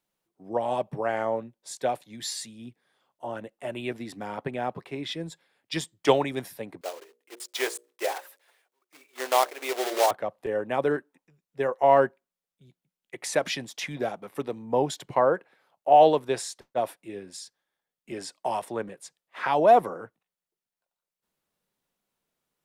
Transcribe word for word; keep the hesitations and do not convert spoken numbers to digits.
raw brown stuff you see on any of these mapping applications, just don't even think about it. It's just death. You're not going to be able to walk up there. Now, there there are exceptions to that, but for the most part, all of this stuff is is off limits. However,